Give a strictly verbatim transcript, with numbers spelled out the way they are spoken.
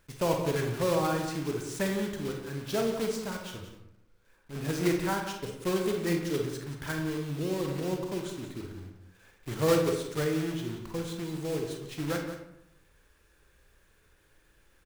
He thought that in her eyes he would ascend to an angelical stature, and as he attached the fervent nature of his companion more and more closely to him, he heard the strange, impersonal voice which he recognized.